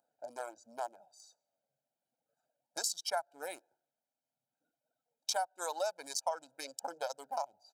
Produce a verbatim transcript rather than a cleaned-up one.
and there is none else. This is chapter eight. Chapter eleven, his heart is being turned to other gods.